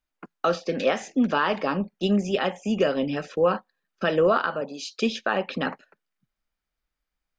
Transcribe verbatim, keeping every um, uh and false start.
Aus dem ersten Wahlgang ging sie als Siegerin hervor, verlor aber die Stichwahl knapp.